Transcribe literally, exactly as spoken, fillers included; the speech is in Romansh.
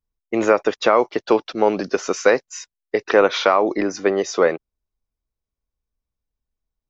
Ins ha tertgau che tut mondi da sesez e tralaschau ils vegnensuenter.